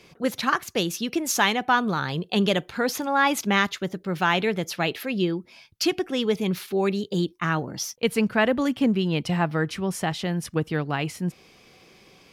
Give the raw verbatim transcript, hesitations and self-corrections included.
With Talkspace, you can sign up online and get a personalized match with a provider that's right for you, typically within forty-eight hours. It's incredibly convenient to have virtual sessions with your licensed